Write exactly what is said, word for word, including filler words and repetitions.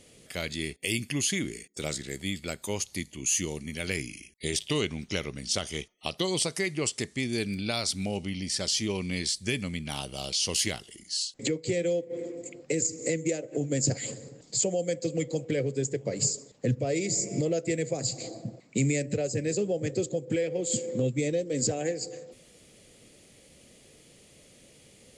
calle e inclusive transgredir la Constitución y la ley. Esto en un claro mensaje a todos aquellos que piden las movilizaciones denominadas sociales. Yo quiero es enviar un mensaje. Son momentos muy complejos de este país. El país no la tiene fácil. Y mientras en esos momentos complejos nos vienen mensajes